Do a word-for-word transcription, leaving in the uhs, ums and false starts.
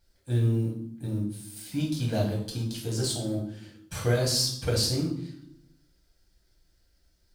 une, une fille qui, la, qui, qui faisait son press, pressing.